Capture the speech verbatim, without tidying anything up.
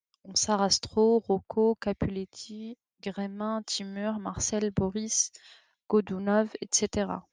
Sarastro, Rocco, Capuletti, Grémin, Timur, Marcel, Boris Godounov, et cetera.